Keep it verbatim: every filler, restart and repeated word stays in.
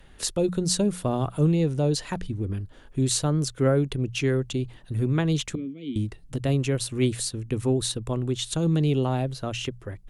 I've spoken so far only of those happy women whose sons grow to maturity and who manage to evade the dangerous reefs of divorce upon which so many lives are shipwrecked.